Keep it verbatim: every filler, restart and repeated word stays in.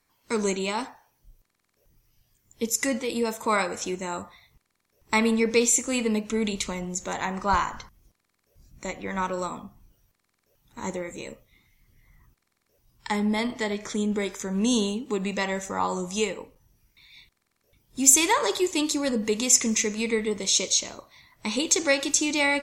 Or Lydia. It's good that you have Cora with you, though. I mean, you're basically the McBroody twins, but I'm glad that you're not alone. Either of you. I meant that a clean break for me would be better for all of you. You say that like you think you were the biggest contributor to the shit show. I hate to break it to you, Derek,